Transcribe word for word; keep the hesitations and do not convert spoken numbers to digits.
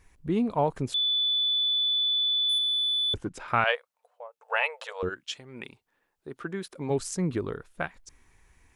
Being all concerned with its high quadrangular chimney, they produced a most singular effect.